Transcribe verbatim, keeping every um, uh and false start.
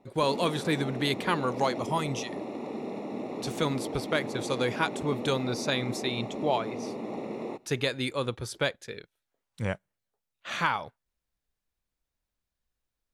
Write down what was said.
Well, obviously there would be a camera right behind you to film this perspective, so they had to have done the same scene twice to get the other perspective. Yeah. How?